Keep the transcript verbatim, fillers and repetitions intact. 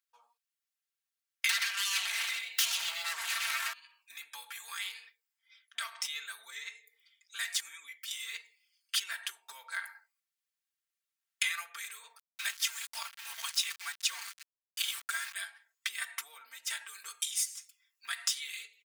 ni Bobi Wine dok tye lawer, lacung i wi pye ki latuk goga. En obedo lacung i ot moko cik macon i Uganda pi atwol me Jadondo East ma tye